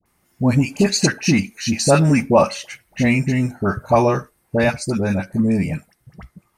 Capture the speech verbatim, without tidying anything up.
When he kissed her cheek, she suddenly blushed, changing her colour faster than a chameleon.